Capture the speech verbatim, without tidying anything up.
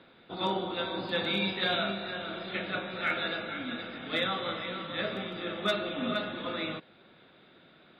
قولا سديدا يفتح أعمالكم ويغفر لكم ذنوبكم ومن